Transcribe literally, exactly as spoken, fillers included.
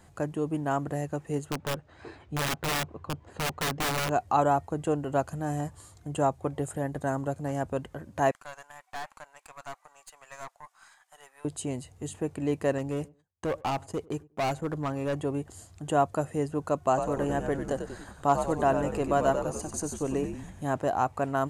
का जो भी नाम रहेगा फेसबुक पर यहाँ पे आपको शो कर दिया जाएगा। और आपको जो रखना है, जो आपको डिफरेंट नाम रखना है, यहाँ पर टाइप कर देना है। टाइप करने के बाद आपको नीचे मिलेगा आपको रिव्यू चेंज, इस पर क्लिक करेंगे तो आपसे एक पासवर्ड मांगेगा, जो भी जो आपका फेसबुक का पासवर्ड है। यहाँ पे पासवर्ड डालने के बाद आपका सक्सेसफुली यहाँ पे आपका नाम